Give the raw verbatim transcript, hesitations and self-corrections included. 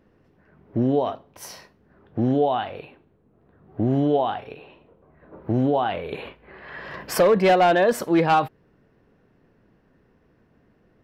what, why, why, why. So dear learners, we have